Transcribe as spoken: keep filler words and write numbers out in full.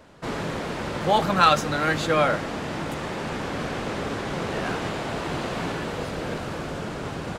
Volcom House on the North Shore.